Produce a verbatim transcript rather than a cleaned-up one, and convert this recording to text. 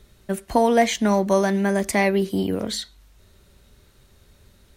of Polish noble and military heroes.